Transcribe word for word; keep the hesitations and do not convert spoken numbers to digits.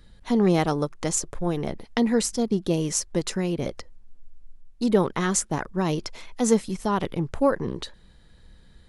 Henrietta looked disappointed, and her steady gaze betrayed it. "You don't ask that right, as if you thought it important."